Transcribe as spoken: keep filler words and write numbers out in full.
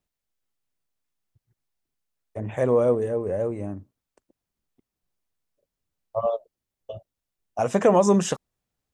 كان حلو قوي قوي قوي يعني. آه. على فكره معظم الشخصيات